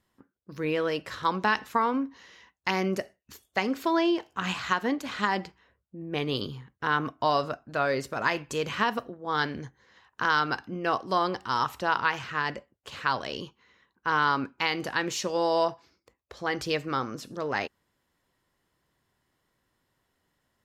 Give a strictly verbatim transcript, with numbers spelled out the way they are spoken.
really come back from. And thankfully, I haven't had many um, of those, but I did have one um, not long after I had Callie. Um, and I'm sure plenty of mums relate.